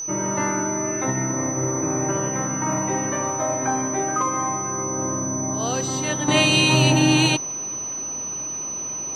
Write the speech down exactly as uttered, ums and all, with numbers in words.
عاشق